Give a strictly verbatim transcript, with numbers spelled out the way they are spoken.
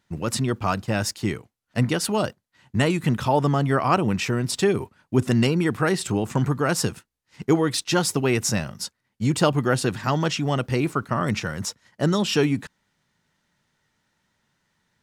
what's in your podcast queue. And guess what? Now you can call them on your auto insurance too with the Name Your Price tool from Progressive. It works just the way it sounds. You tell Progressive how much you want to pay for car insurance, and they'll show you.